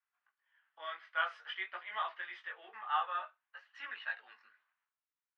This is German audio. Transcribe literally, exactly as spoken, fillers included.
Und das steht noch immer auf der Liste oben, aber ziemlich weit unten.